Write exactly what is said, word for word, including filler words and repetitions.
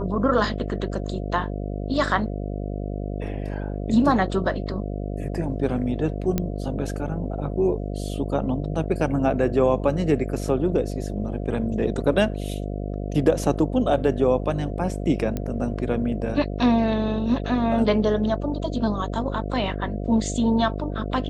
Borobudur lah deket-deket kita. Iya kan? Iya. Gimana itu, coba itu? Itu yang piramida pun sampai sekarang aku suka nonton, tapi karena nggak ada jawabannya jadi kesel juga sih sebenarnya piramida itu, karena tidak satu pun ada jawaban yang pasti kan tentang piramida. Mm-mm, mm-mm. Dan dalamnya pun kita juga nggak tahu apa ya kan, fungsinya pun apa.